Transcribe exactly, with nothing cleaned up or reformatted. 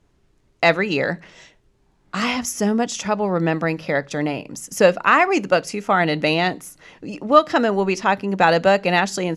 every year, I have so much trouble remembering character names. So if I read the book too far in advance, we'll come and we'll be talking about a book, and Ashley and